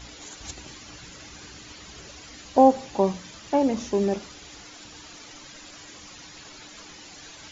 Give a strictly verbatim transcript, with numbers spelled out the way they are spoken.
окко эмми шумер